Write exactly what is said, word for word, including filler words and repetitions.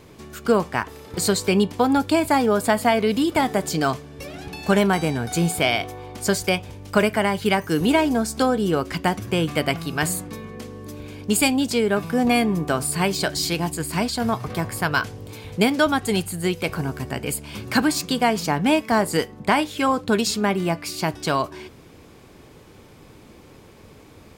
福岡、そして日本の経済を支えるリーダーたちのこれまでの人生、そしてこれから開く未来のストーリーを語っていただきます。にせんにじゅうろくねんど最初、しがつ最初のお客様、年度末に続いてこの方です。株式会社メーカーズ代表取締役社長、